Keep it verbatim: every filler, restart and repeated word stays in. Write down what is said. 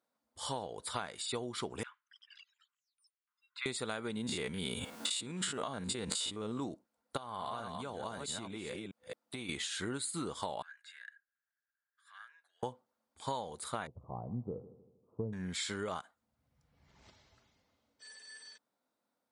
泡菜销售量。接下来为您解密刑事案件奇闻录大案要案系列第十四号案件，韩国泡菜坛子分尸案。